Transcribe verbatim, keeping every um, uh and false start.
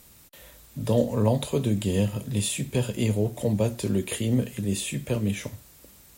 Dans l'entre-deux-guerres, les super-héros combattent le crime et les super-méchants.